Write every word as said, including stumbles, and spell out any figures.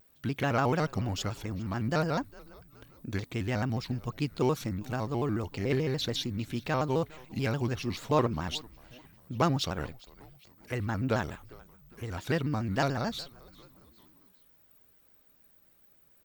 explicar ahora cómo se hace un mandala, de que veamos un poquito centrado lo que es el significado y algo de sus formas. Vamos a ver. El mandala. El hacer mandalas